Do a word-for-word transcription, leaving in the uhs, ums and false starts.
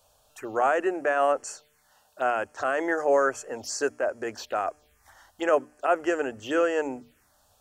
to ride in balance, uh, time your horse, and sit that big stop. You know, I've given a jillion